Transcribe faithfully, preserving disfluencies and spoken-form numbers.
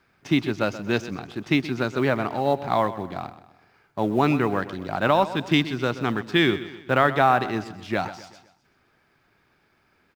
teaches us this much. It teaches us that we have an all-powerful God, a wonder-working God. It also teaches us, number two, that our God is just.